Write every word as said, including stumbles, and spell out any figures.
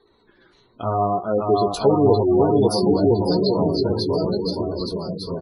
Uh, there's a total of forty selections on sex.